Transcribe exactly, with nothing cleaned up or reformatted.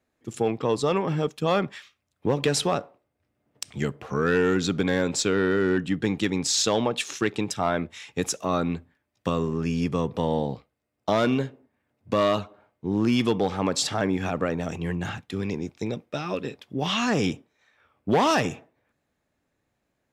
The phone calls, I don't have time. Well, guess what? Your prayers have been answered. You've been giving so much freaking time. It's unbelievable. Unbelievable how much time you have right now, and you're not doing anything about it. Why? Why?